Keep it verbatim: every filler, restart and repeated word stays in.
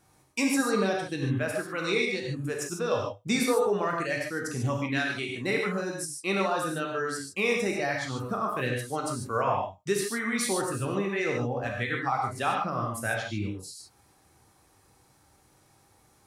Instantly match with an investor-friendly agent who fits the bill. These local market experts can help you navigate the neighborhoods, analyze the numbers, and take action with confidence once and for all. This free resource is only available at bigger pockets dot com slash deals.